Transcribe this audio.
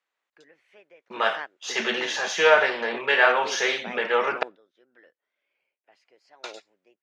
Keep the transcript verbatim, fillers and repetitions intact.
Ba, zibilizazioaren gainbehera gauzei bere horretan